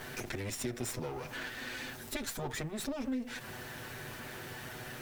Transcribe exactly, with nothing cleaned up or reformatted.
как перевести это слово. Текст, в общем, несложный.